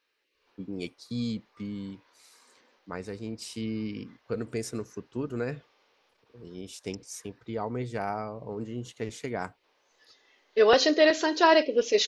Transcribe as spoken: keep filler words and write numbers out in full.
em equipe, mas a gente, quando pensa no futuro, né, a gente tem que sempre almejar onde a gente quer chegar. Eu acho interessante a área que você